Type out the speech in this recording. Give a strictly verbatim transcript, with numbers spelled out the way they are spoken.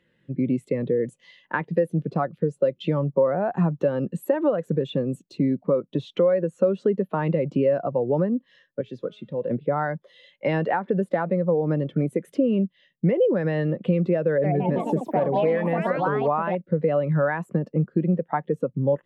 beauty standards. Activists and photographers like Jion Bora have done several exhibitions to, quote, destroy the socially defined idea of a woman, which is what she told N P R. And after the stabbing of a woman in twenty sixteen, many women came together in movements to spread awareness of the wide prevailing harassment, including the practice of multiple